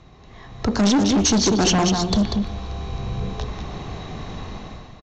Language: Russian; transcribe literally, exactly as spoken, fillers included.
Покажи, включите, пожалуйста.